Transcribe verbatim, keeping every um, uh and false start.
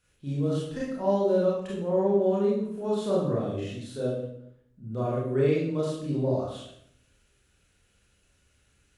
"He must pick all that up tomorrow morning before sunrise," she said. "Not a grain must be lost."